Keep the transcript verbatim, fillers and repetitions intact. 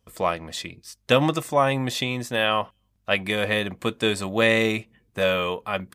the flying machines. Done with the flying machines now. I can go ahead and put those away, though I'm